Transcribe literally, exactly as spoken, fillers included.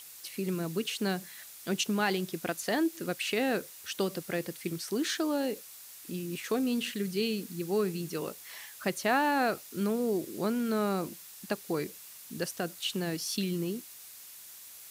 фильмы обычно очень маленький процент вообще что-то про этот фильм слышала, и еще меньше людей его видела. Хотя, ну, он такой достаточно сильный.